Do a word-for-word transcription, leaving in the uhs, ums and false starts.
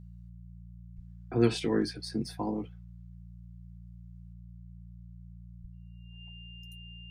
Other stories have since followed.